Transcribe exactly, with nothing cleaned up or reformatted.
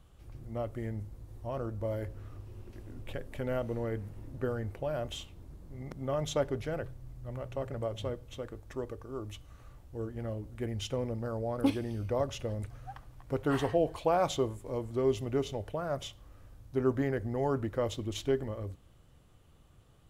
not being honored by ca cannabinoid-bearing plants, non-psychogenic. I'm not talking about psych psychotropic herbs, or you know, getting stoned on marijuana or getting your dog stoned. But there's a whole class of, of those medicinal plants that are being ignored because of the stigma of